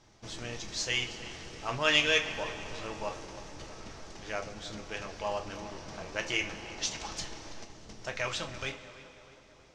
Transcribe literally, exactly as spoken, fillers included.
Musíme nejdřív sejít. Tamhle někde je Kuba, zhruba. Takže já to musím doběhnout, plavat nebudu. Tak zatím, ještě palce. Tak já už jsem úplně